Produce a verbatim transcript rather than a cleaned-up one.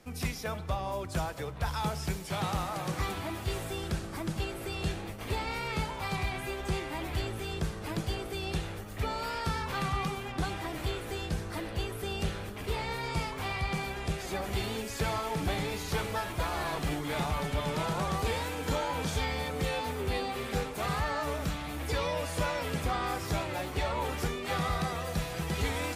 气象爆炸就大声唱。很 easy， 很 easy， yeah， 心情很 easy， 很 easy， wow， 梦很 easy， 很 easy， yeah， 笑一笑没什么大不了。哦，天空是绵绵的糖，就算它上来又怎样？